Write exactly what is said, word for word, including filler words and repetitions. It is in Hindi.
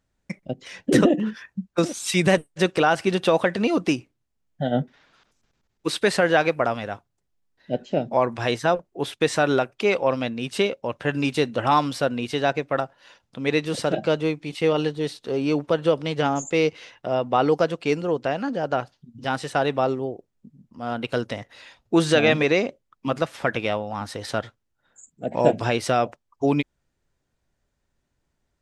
तो अच्छा। तो सीधा जो क्लास की जो चौखट नहीं होती, हाँ। उस पे सर जाके पड़ा मेरा। अच्छा। और भाई साहब उस पे सर लग के और मैं नीचे, और फिर नीचे धड़ाम सर नीचे जाके पड़ा। तो मेरे जो सर अच्छा। का जो ये पीछे वाले जो इस- ये ऊपर जो अपने जहाँ पे अ, बालों का जो केंद्र होता है ना ज्यादा, जहाँ से सारे बाल वो अ, निकलते हैं, उस जगह हाँ। मेरे मतलब फट गया वो वहां से सर। अच्छा। और भाई साहब खून